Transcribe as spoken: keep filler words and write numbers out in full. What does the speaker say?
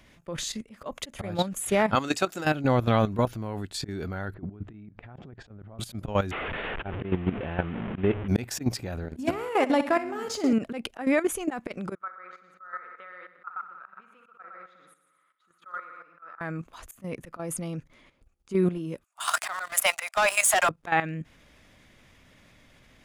but up to three right. months, yeah. And when they took them out of Northern Ireland, brought them over to America, would the Catholics and the Protestant boys have been um, mi- mixing together? And yeah, stuff? Like I imagine, like have you ever seen that bit in Good Vibrations where they're in the back of the, have you seen Good Vibrations? It's the story of, you know, um, what's the, the guy's name? Dooley. Oh, I can't remember his name. The guy who set up um.